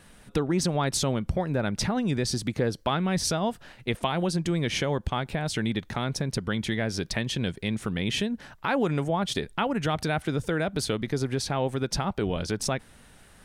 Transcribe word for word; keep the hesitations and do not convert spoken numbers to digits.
The reason why it's so important that I'm telling you this is because by myself, if I wasn't doing a show or podcast or needed content to bring to your guys' attention of information, I wouldn't have watched it. I would have dropped it after the third episode because of just how over the top it was. It's like,